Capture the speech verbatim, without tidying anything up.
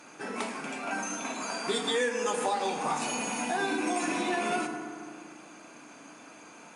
Begin the final battle.